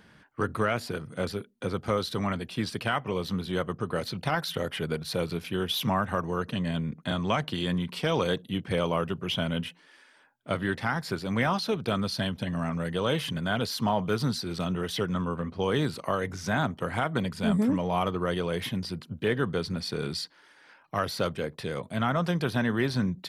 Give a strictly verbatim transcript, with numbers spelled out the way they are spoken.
regressive, as a, as opposed to one of the keys to capitalism is you have a progressive tax structure that says if you're smart, hardworking, and, and lucky and you kill it, you pay a larger percentage of your taxes. And we also have done the same thing around regulation, and that is small businesses under a certain number of employees are exempt or have been exempt mm-hmm. from a lot of the regulations that bigger businesses are subject to. And I don't think there's any reason